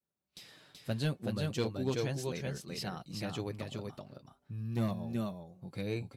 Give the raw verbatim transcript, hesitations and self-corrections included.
反正我们就 Google Translate 一下，应该就会应该就会懂了嘛。No No，OK，